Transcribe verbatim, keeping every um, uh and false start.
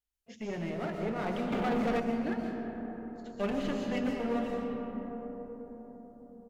තියෙනවා ඒවා අයිඩෙන්ටිෆයි කරගෙන සොලියුෂන්ස් දෙන්න පුළුවන්